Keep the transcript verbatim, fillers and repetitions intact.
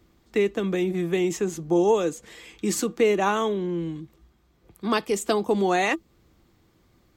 ter também vivências boas e superar um, uma questão como é.